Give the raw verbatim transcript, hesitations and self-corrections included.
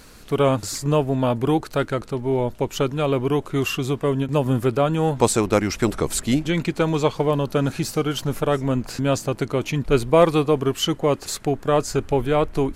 która znowu ma bruk, tak jak to było poprzednio, ale bruk już w zupełnie nowym wydaniu. Poseł Dariusz Piątkowski. Dzięki temu zachowano ten historyczny fragment miasta Tykocin. To jest bardzo dobry przykład współpracy powiatu